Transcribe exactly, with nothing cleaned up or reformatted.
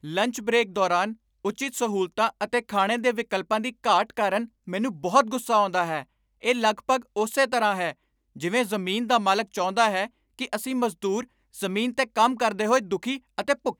Lunch break ਦੌਰਾਨ ਉਚਿਤ ਸਹੂਲਤਾਂ ਅਤੇ ਖਾਣੇ ਦੇ ਵਿਕਲਪਾਂ ਦੀ ਘਾਟ ਕਾਰਨ ਮੈਨੂੰ ਬਹੁਤ ਗੁੱਸਾ ਆਉਂਦਾ ਹੈ। ਇਹ ਲਗਭਗ ਉਸੇ ਤਰ੍ਹਾਂ ਹੈ ਜਿਵੇਂ ਜ਼ਮੀਨ ਦਾ ਮਾਲਕ ਚਾਹੁੰਦਾ ਹੈ ਕਿ ਅਸੀਂ ਮਜ਼ਦੂਰ ਜ਼ਮੀਨ 'ਤੇ ਕੰਮ ਕਰਦੇ ਹੋਏ ਦੁਖੀ ਅਤੇ ਭੁੱਖੇ ਹੋਈਏ।